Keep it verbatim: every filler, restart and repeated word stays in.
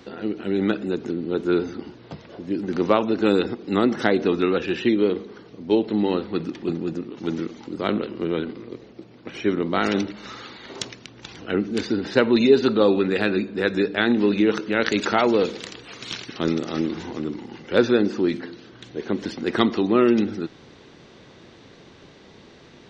I, I remember that the, the, the, the gewaltige Nonkeit of the Rosh Hashiva of Baltimore with with with with, with, with, with Rosh Hashiva Baron. I, this is several years ago when they had the, they had the annual Yarchei Kala on, on on the President's Week. They come to they come to learn.